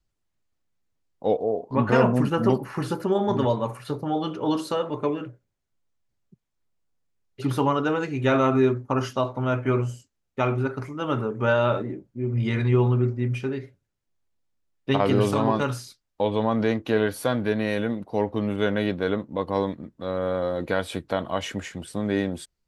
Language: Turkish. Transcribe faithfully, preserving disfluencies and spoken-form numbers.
O, o ve Bakarım, bu, fırsatım bu fırsatım olmadı vallahi. Fırsatım olunca, olursa bakabilirim. Kimse bana demedi ki gel hadi paraşüt atlama yapıyoruz. Gel bize katıl demedi. Veya yerini yolunu bildiğim bir şey değil. Denk abi o gelirsen zaman bakarız. o zaman denk gelirsen deneyelim. Korkunun üzerine gidelim. Bakalım eee, gerçekten aşmış mısın değil misin?